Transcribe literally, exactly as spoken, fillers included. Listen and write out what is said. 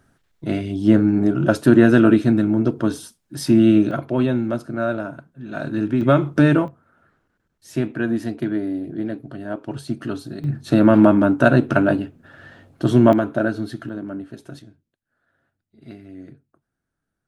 Eh, y en las teorías del origen del mundo, pues sí apoyan más que nada la, la del Big Bang, pero siempre dicen que ve- viene acompañada por ciclos, de- se llaman Mamantara y Pralaya. Entonces un Mamantara es un ciclo de manifestación. Eh,